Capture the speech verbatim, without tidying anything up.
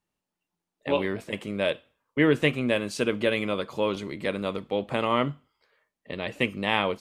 And well, we were thinking that we were thinking that instead of getting another closer, we get another bullpen arm. And I think now it's